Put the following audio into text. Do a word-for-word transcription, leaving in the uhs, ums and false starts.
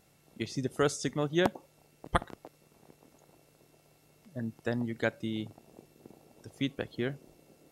You see the first signal here, puck, and then you got the the feedback here.